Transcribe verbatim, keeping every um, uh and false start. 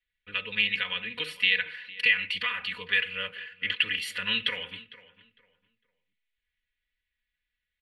la domenica vado in costiera, che è antipatico per il turista, non trovi?